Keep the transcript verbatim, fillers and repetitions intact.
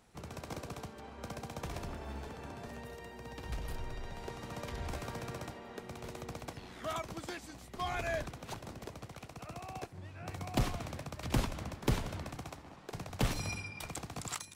Ground position spotted!